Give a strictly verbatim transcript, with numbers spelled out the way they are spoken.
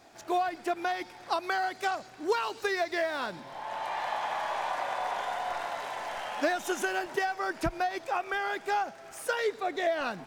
It's going to make America wealthy again. This is an endeavor to make America safe again.